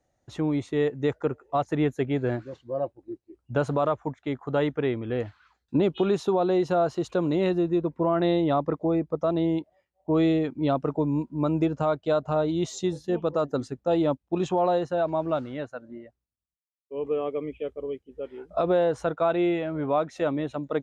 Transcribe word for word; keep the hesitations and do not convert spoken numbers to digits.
शू इसे देखकर आश्चर्यचकित है। दस बारह फुट की खुदाई पर ही मिले। नहीं पुलिस वाले ऐसा सिस्टम नहीं है यदि तो पुराने यहाँ पर कोई पता नहीं कोई यहाँ पर कोई मंदिर था क्या था इस चीज से पता चल सकता है। यहाँ पुलिस वाला ऐसा मामला नहीं है सर जी। तो अब आगामी क्या कार्रवाई की जा रही है? अब सरकारी विभाग से हमें संपर्क